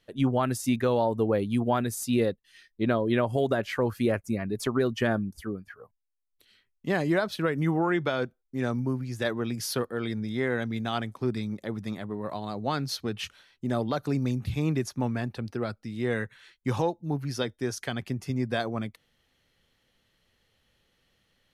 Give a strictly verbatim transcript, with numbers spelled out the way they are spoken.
You want to see go all the way. You want to see it, you know, you know, hold that trophy at the end. It's a real gem through and through. Yeah, you're absolutely right. And you worry about, you know, movies that release so early in the year. I mean, not including Everything Everywhere All at Once, which, you know, luckily maintained its momentum throughout the year. You hope movies like this kind of continue that when it